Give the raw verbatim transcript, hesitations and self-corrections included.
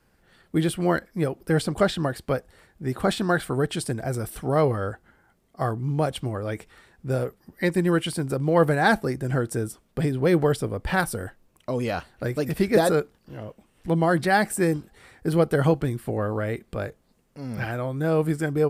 We just weren't, you know, there are some question marks, but the question marks for Richardson as a thrower are much more. Like the Anthony Richardson's a more of an athlete than Hurts is, but he's way worse of a passer. Oh yeah. Like, like if he gets that, a, you know, Lamar Jackson is what they're hoping for. Right. But mm. I don't know if he's going to be able,